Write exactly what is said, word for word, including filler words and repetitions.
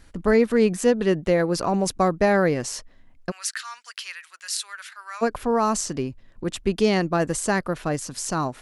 The bravery exhibited there was almost barbarous, and was complicated with a sort of heroic ferocity which began by the sacrifice of self.